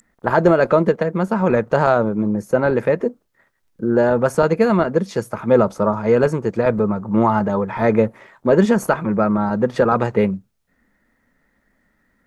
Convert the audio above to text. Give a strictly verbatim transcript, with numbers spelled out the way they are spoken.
لحد ما الاكونت بتاعي اتمسح، ولعبتها من السنه اللي فاتت. لا بس بعد كده ما قدرتش استحملها بصراحه، هي لازم تتلعب بمجموعه، ده اول حاجه. ما قدرتش استحمل بقى، ما قدرتش العبها تاني.